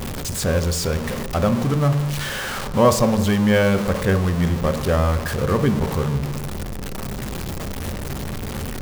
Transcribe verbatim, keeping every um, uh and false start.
CZSek Adam Kudrna. No a samozřejmě také můj milý parťák Robin Pokorný.